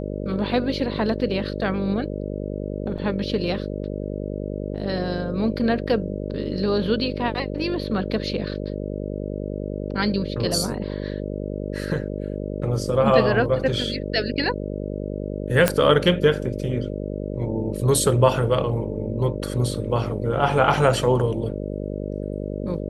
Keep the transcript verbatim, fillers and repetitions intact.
ما بحبش رحلات اليخت عموما. ما بحبش اليخت. آه ممكن اركب اللي هو زودياك عادي، بس ما اركبش يخت. عندي انا مشكلة الص- معاه. أنا انت الصراحه ما جربت تركب رحتش يخت قبل كده؟ يخت. اه ركبت يخت كتير، وفي نص البحر بقى، ونط في نص البحر وكده، احلى احلى شعور والله.